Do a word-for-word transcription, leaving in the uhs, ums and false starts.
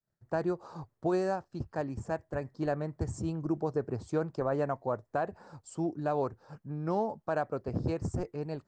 Parlamentario pueda fiscalizar tranquilamente sin grupos de presión que vayan a coartar su labor, no para protegerse en el